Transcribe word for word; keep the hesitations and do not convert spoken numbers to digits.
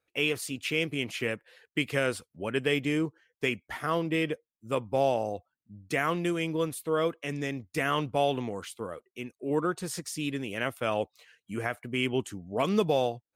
A F C Championship, because what did they do? They pounded the ball down New England's throat and then down Baltimore's throat. In order to succeed in the N F L, you have to be able to run the ball,